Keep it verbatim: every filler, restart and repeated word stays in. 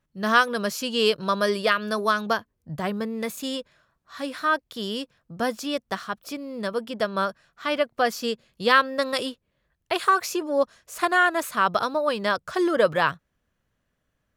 ꯅꯍꯥꯛꯅ ꯃꯁꯤꯒꯤ ꯃꯃꯜ ꯌꯥꯝꯅ ꯋꯥꯡꯕ ꯗꯥꯏꯃꯟ ꯑꯁꯤ ꯑꯩꯍꯥꯛꯀꯤ ꯕꯖꯦꯠꯇ ꯍꯥꯞꯆꯤꯟꯅꯕꯒꯤꯗꯃꯛ ꯍꯥꯏꯔꯛꯄ ꯑꯁꯤ ꯌꯥꯝꯅ ꯉꯛꯏ ! ꯑꯩꯍꯥꯛ ꯁꯤꯕꯨ ꯁꯅꯥꯅ ꯁꯥꯕ ꯑꯃ ꯑꯣꯏꯅ ꯈꯜꯂꯨꯔꯕ꯭ꯔꯥ?